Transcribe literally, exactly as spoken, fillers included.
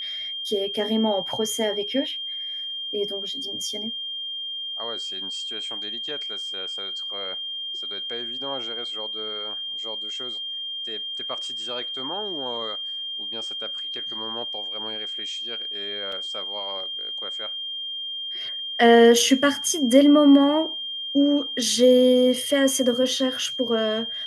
qui est carrément en procès avec eux. Et donc, j'ai démissionné. Ah ouais, c'est une situation délicate, là. Ça, ça, doit être, euh, ça doit être pas évident à gérer ce genre de, genre de choses. T'es, t'es parti directement ou, euh, ou bien ça t'a pris quelques moments pour vraiment y réfléchir et euh, savoir euh, quoi faire? euh, Je suis partie dès le moment où j'ai fait assez de recherches pour... Euh,